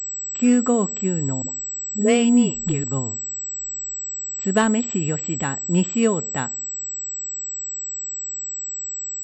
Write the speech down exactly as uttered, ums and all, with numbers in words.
きゅうごきゅうのゼロにきゅうご。燕市吉田西太田